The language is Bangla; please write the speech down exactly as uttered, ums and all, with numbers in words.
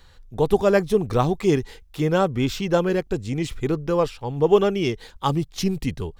গতকাল একজন গ্রাহকের কেনা বেশি দামের একটা জিনিস ফেরত দেওয়ার সম্ভাবনা নিয়ে আমি চিন্তিত।